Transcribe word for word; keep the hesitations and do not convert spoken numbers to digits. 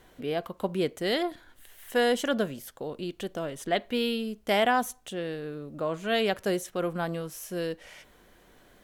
jako kobiety w środowisku i czy to jest lepiej teraz, czy gorzej, jak to jest w porównaniu z